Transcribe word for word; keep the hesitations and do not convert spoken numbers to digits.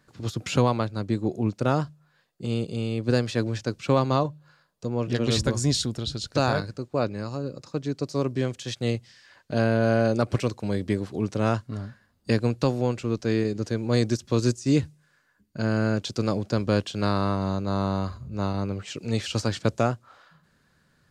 po prostu przełamać na biegu ultra i, i wydaje mi się, jakbym się tak przełamał, to możliwe, jakby się tak zniszczył troszeczkę, tak? Tak, dokładnie. Chodzi o to, co robiłem wcześniej e, na początku moich biegów ultra. No. Jakbym to włączył do tej, do tej mojej dyspozycji, e, czy to na U T M B, czy na, na, na, na mistrzostwach świata,